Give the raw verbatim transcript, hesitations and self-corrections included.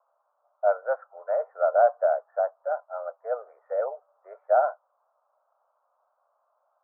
Es desconeix la data exacta en què el Liceu deixà